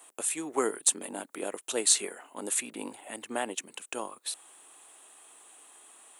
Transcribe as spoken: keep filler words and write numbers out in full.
A few words may not be out of place here on the feeding and management of dogs.